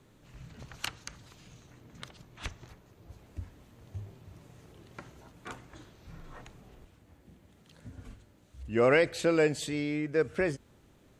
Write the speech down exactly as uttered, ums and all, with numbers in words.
Your Excellency, the President.